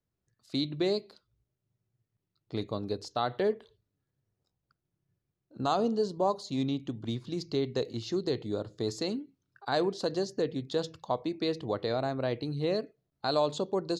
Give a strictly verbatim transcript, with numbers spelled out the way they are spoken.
feedback, click on get started. Now in this box you need to briefly state the issue that you are facing. I would suggest that you just copy paste whatever I am writing here. I'll also put this